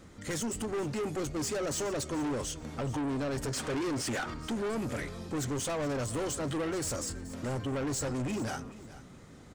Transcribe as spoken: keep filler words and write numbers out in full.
Jesús tuvo un tiempo especial a solas con Dios. Al culminar esta experiencia, tuvo hambre, pues gozaba de las dos naturalezas, la naturaleza divina